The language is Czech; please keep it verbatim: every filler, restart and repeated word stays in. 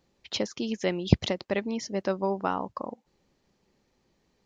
V českých zemích před první světovou válkou.